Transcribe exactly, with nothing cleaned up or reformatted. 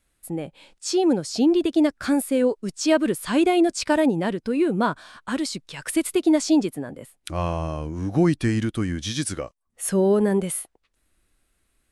ね、チームの心理的な慣性を打ち破る最大の力になるという、まあ、ある種逆説的な真実なんです。ああ、動いているという事実が。そうなんです。